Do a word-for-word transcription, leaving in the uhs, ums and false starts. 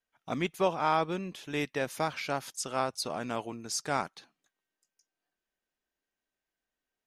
Am Mittwochabend lädt der Fachschaftsrat zu einer Runde Skat.